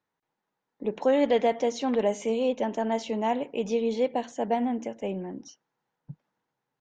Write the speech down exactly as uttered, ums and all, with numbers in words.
Le projet d'adaptation de la série est international et dirigé par Saban Entertainment.